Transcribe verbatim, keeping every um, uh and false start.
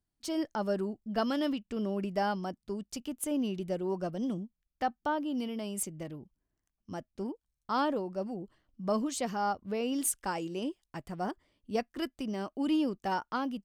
Chill ಅವರು ಗಮನವಿಟ್ಟು ನೋಡಿದ ಮತ್ತು ಚಿಕಿತ್ಸೆ ನೀಡಿದ ರೋಗವನ್ನು ತಪ್ಪಾಗಿ ನಿರ್ಣಯಿಸಿದ್ದರು ಮತ್ತು ಆ ರೋಗವು ಬಹುಶಃ ವೈಲ್ಸ್ ಕಾಯಿಲೆ ಅಥವಾ ಯಕೃತ್ತಿನ ಉರಿಯೂತ ಆಗಿತ್ತು.